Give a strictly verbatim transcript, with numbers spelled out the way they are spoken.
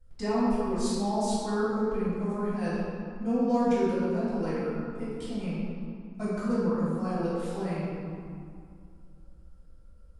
Down through a small square opening overhead, no larger than a ventilator, it came, a glimmer of violet flame.